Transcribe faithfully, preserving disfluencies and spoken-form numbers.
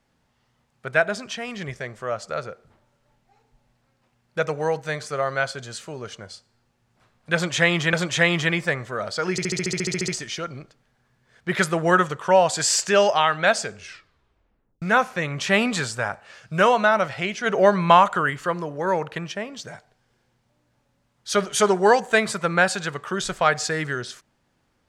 But that doesn't change anything for us, does it? That the world thinks that our message is foolishness. It doesn't change, it doesn't change anything for us. At least it shouldn't. Because the word of the cross is still our message. Nothing changes that. No amount of hatred or mockery from the world can change that. So, so the world thinks that the message of a crucified Savior is